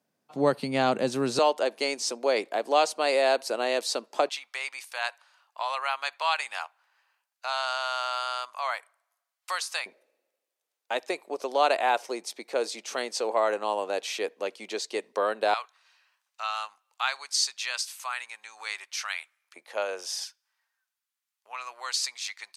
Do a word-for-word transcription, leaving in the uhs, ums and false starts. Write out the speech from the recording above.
working out. As a result, I've gained some weight. I've lost my abs, and I have some pudgy baby fat all around my body now. Um, all right. First thing, I think with a lot of athletes, because you train so hard and all of that shit, like you just get burned out, um, I would suggest finding a new way to train, because one of the worst things you can